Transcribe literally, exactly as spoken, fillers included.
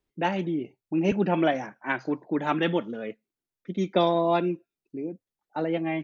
ได้ดิมึงให้กูทำอะไรอะอากูกูทำได้หมดเลยพิธีกรหรืออะไรยังไง